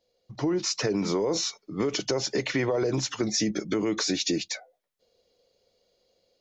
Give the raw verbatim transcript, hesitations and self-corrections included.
Pulstensors wird das Äquivalenzprinzip berücksichtigt.